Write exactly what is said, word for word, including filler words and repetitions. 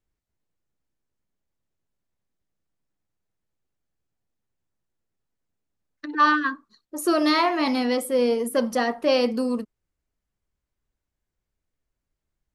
हाँ, सुना है मैंने, वैसे सब जाते हैं दूर।